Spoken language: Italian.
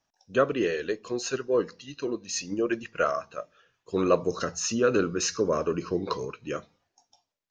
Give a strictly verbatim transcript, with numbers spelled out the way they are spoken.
Gabriele conservò il titolo di signore di Prata, con l'avvocazia del vescovado di Concordia.